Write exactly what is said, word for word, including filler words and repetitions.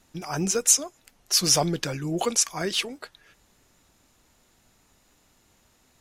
Ansätze zusammen mit der Lorentz-Eichung